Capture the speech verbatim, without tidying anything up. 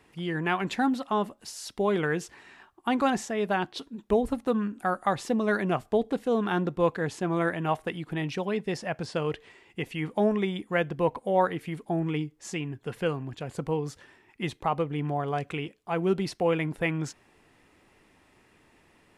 year. Now, in terms of spoilers, I'm going to say that both of them are, are similar enough. Both the film and the book are similar enough that you can enjoy this episode if you've only read the book or if you've only seen the film, which I suppose is probably more likely. I will be spoiling things.